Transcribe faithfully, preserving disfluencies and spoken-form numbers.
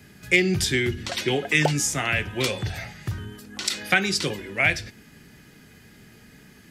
into your inside world. Funny story, right?